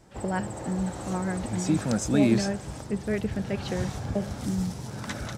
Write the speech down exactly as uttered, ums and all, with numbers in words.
Flat and hard. I see from its leaves. Yeah, you know, it's, it's very different texture. But, mm.